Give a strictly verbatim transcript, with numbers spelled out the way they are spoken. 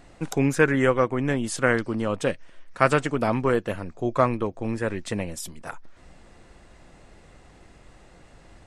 공세를 이어가고 있는 이스라엘군이 어제 가자지구 남부에 대한 고강도 공세를 진행했습니다.